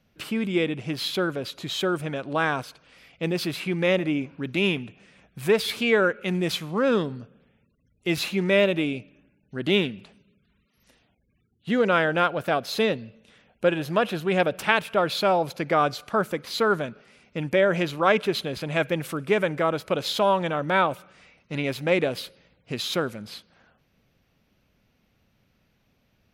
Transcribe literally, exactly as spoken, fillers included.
repudiated his service to serve him at last. And this is humanity redeemed. This here in this room is humanity redeemed. You and I are not without sin, but as much as we have attached ourselves to God's perfect servant and bear his righteousness and have been forgiven, God has put a song in our mouth and he has made us his servants.